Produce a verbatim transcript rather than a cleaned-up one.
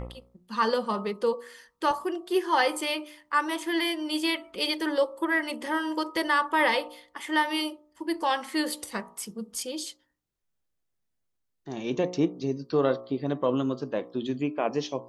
কি ভালো হবে। তো তখন কি হয় যে আমি আসলে নিজের এই যে তোর লক্ষ্যটা নির্ধারণ করতে না পারায় আসলে আমি খুবই কনফিউজড থাকছি, বুঝছিস? হ্যাঁ, এটা ঠিক। যেহেতু তোর আর কি এখানে প্রবলেম হচ্ছে, দেখ তুই যদি কাজে সফল